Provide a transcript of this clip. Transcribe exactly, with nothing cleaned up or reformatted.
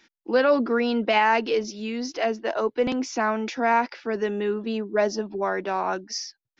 "Little Green Bag" is used as the opening soundtrack for the movie "Reservoir Dogs".